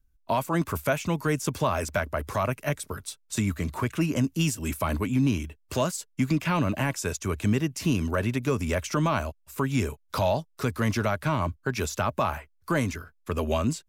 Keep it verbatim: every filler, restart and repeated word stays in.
offering professional-grade supplies backed by product experts so you can quickly and easily find what you need. Plus, you can count on access to a committed team ready to go the extra mile for you. Call, click Grainger dot com, or just stop by. Grainger, for the ones